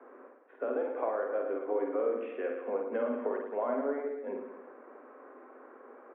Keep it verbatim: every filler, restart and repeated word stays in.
Southern part of the voivodeship was known for its wineries and